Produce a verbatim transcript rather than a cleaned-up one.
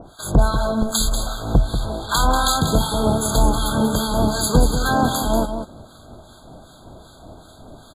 I'll dance, dance with my head.